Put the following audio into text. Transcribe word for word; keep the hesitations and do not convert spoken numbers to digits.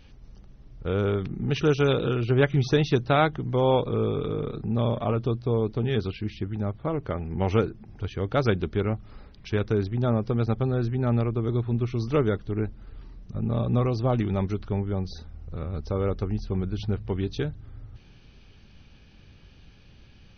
Myślę, że, że w jakimś sensie tak, bo no, ale to, to, to nie jest oczywiście wina Falcon. Może to się okazać dopiero, czyja to jest wina, natomiast na pewno jest wina Narodowego Funduszu Zdrowia, który no, no rozwalił nam, brzydko mówiąc, całe ratownictwo medyczne w powiecie.